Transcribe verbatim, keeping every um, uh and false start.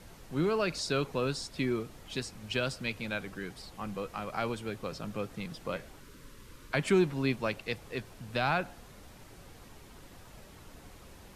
We were like so close to just just making it out of groups on both. I, I was really close on both teams, but I truly believe like if if that